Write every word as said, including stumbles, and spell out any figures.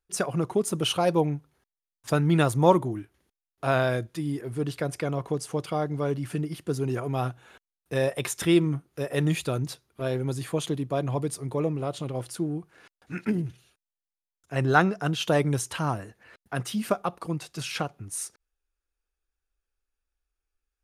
ist ja auch eine kurze Beschreibung von Minas Morgul. Äh, die würde ich ganz gerne noch kurz vortragen, weil die finde ich persönlich auch immer äh, extrem äh, ernüchternd. Weil wenn man sich vorstellt, die beiden Hobbits und Gollum latschen darauf zu. Ein lang ansteigendes Tal. Ein tiefer Abgrund des Schattens.